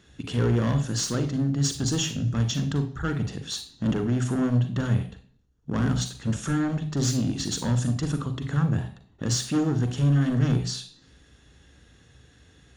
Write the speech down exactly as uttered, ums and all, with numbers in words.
We carry off a slight indisposition by gentle purgatives and a reformed diet, whilst confirmed disease is often difficult to combat, as few of the canine race